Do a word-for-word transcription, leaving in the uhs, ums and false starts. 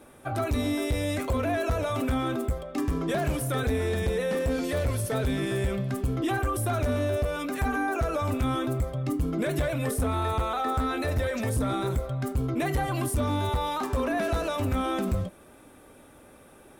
Atoni orela launan Jerusalem, Jerusalem, Jerusalem, orela launan Nejay Musa, Nejay Musa, Nejay Musa, orela launan